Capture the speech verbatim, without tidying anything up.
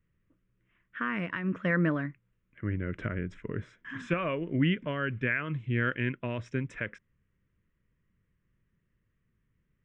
Hi, I'm Claire Miller. We know Tyed's voice. So we are down here in Austin, Texas.